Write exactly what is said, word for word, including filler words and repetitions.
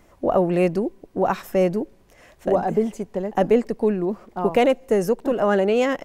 واولاده واحفاده. وقابلتي الثلاثه؟ قابلت كله. أوه. وكانت زوجته الاولانيه